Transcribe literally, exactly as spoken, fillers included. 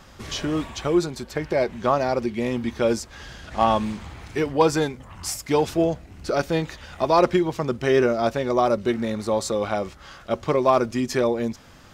cho chosen to take that gun out of the game because um, it wasn't skillful. I think a lot of people from the beta, I think a lot of big names also have uh, put a lot of detail in